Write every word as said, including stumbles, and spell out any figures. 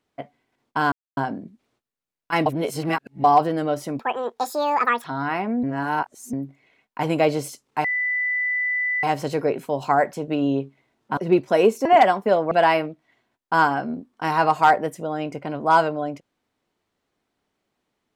Um, I'm involved in the most important issue of our time. And that's, and I think I just I have such a grateful heart to be uh, to be placed in it. I don't feel, but I'm um, I have a heart that's willing to kind of love and willing to